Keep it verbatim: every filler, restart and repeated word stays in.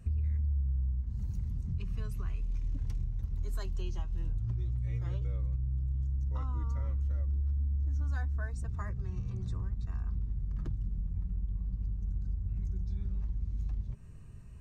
here. It feels like it's like deja vu. Ain't right? It though? Like oh, we time travel. This was our first apartment in Georgia.